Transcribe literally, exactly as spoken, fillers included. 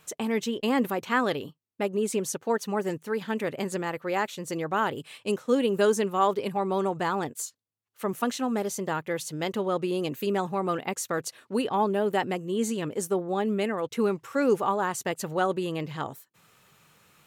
energy, and vitality. Magnesium supports more than three hundred enzymatic reactions in your body, including those involved in hormonal balance. From functional medicine doctors to mental well-being and female hormone experts, we all know that magnesium is the one mineral to improve all aspects of well-being and health.